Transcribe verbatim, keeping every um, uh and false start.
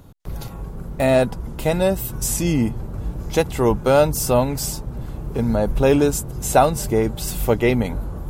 Add Kenneth C. Jethro Burns songs in my playlist Soundscapes for Gaming.